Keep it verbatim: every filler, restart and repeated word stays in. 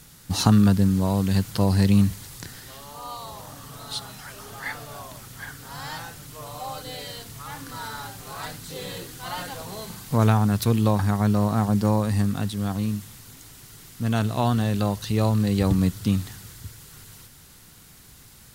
محمد وآله الطاهرين. ولعنة الله على أعدائهم أجمعين من الآن إلى قيام يوم الدين.